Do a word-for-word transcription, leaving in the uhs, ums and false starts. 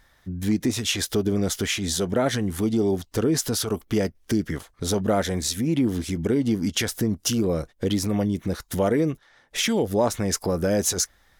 дві тисячі сто дев'яносто шість зображень виділив триста сорок п'ять типів зображень звірів, гібридів і частин тіла різноманітних тварин, що, власне, і складається з